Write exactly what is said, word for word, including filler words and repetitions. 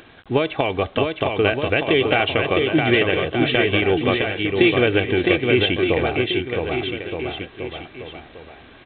Vagy hallgattattak le a vetélytársakat, ügyvédeket, újságírókat, cégvezetőket, és így tovább.